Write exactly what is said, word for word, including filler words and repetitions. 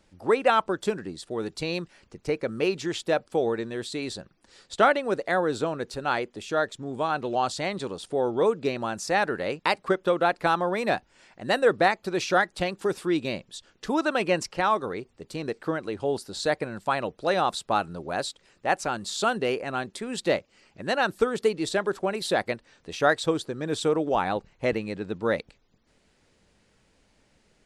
Great opportunities for the team to take a major step forward in their season. Starting with Arizona tonight, the Sharks move on to Los Angeles for a road game on Saturday at Crypto dot com Arena. And then they're back to the Shark Tank for three games. Two of them against Calgary, the team that currently holds the second and final playoff spot in the West. That's on Sunday and on Tuesday. And then on Thursday, December twenty-second, the Sharks host the Minnesota Wild heading into the break.